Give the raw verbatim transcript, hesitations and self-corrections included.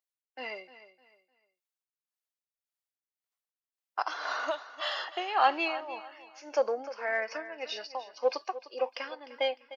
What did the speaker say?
예. 에 아니에요. 진짜 너무 잘 설명해 주셔서 저도 딱 이렇게 하는데